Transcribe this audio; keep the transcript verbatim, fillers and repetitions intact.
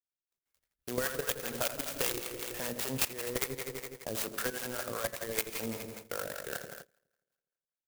He worked at the Kentucky State Penitentiary as a prisoner recreation director.